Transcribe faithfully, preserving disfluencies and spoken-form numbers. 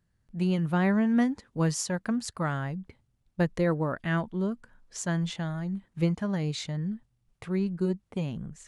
The environment was circumscribed, but there were outlook, sunshine, ventilation, three good things.